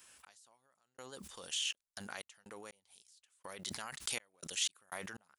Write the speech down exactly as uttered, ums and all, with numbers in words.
I saw her under lip push, and I turned away in haste, for I did not care whether she cried or not.